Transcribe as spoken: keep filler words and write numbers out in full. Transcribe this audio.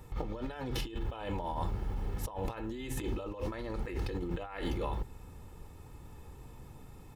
ผมก็นั่งคิดไปหมอสองพันยี่สิบแล้วรถแม่งยังติดกันอยู่ได้อีกเหรอ